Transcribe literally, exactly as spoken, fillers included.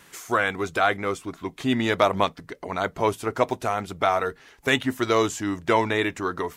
friend was diagnosed with leukemia about a month ago, and I posted a couple times about her. Thank you for those who've donated to her GoFundMe